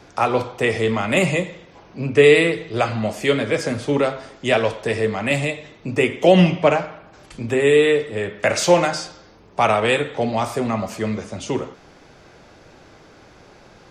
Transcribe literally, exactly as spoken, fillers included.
a los tejemanejes de las mociones de censura y a los tejemanejes de compra de eh, personas para ver cómo hace una moción de censura.